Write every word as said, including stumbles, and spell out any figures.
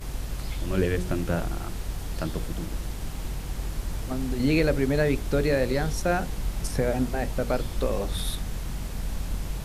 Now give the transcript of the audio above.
¿O no le ves tanta, tanto futuro? Cuando llegue la primera victoria de Alianza, se van a destapar todos.